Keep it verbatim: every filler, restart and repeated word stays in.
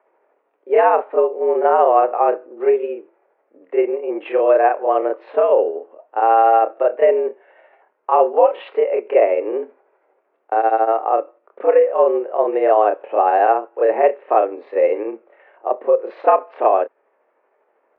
Yeah, I thought, well, no, I, I really didn't enjoy that one at all. Uh, but then I watched it again. Uh, I put it on, on the iPlayer with headphones in. I put the subtitles.